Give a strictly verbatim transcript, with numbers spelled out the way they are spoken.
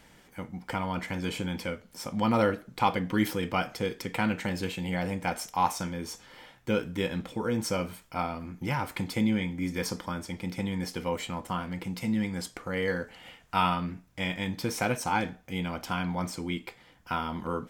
I kind of want to transition into some, one other topic briefly, but to, to kind of transition here, I think that's awesome is the, the importance of, um, yeah, of continuing these disciplines and continuing this devotional time and continuing this prayer, um, and, and to set aside, you know, a time once a week, um, or